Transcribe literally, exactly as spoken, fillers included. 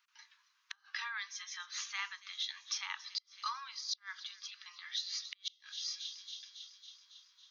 Occurrences of sabotage and theft only serve to deepen their suspicions.